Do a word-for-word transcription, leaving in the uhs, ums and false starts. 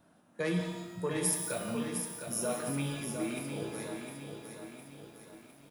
ਕਈ ਪੁਲਿਸ ਕਰਮੀ ਜ਼ਖਮੀ ਵੀ ਹੋ ਗਏ।